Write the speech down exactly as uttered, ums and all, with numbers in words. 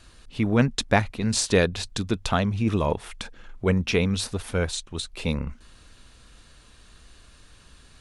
He went back instead to the time he loved, when James the First was king.